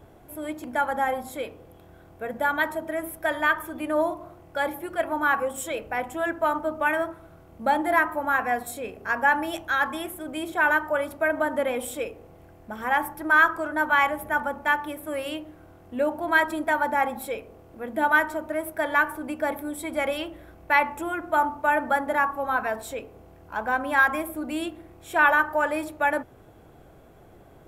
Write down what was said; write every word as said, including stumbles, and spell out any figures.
સુએ ચિંતા વધારી છે। વડોદરામાં છત્રીસ કલાક સુધીનો કર્ફ્યુ કરવામાં આવ્યો છે। પેટ્રોલ પંપ પણ બંધ રાખવામાં આવ્યા છે। આગામી આદેશ સુધી શાળા કોલેજ પણ બંધ રહેશે। મહારાષ્ટ્રમાં કોરોના વાયરસના વધતા કેસોએ લોકોમાં ચિંતા વધારી છે। વડોદરામાં છત્રીસ કલાક સુધી કર્ફ્યુ છે, જ્યારે પેટ્રોલ પંપ પણ બંધ રાખવામાં આવ્યા છે। આગામી આદેશ સુધી શાળા કોલેજ પણ